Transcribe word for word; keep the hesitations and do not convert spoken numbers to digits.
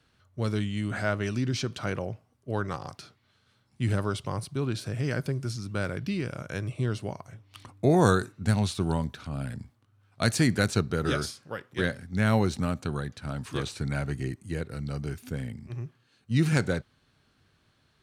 whether you have a leadership title or not, you have a responsibility to say, hey, I think this is a bad idea, and here's why. Or now's the wrong time. I'd say that's a better... Yes, right. Yeah. Now is not the right time for yes. us to navigate yet another thing. Mm-hmm. You've had that